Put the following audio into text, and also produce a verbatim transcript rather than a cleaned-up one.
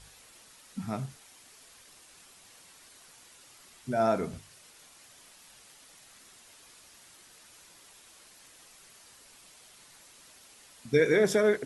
Ajá, claro. De- debe ser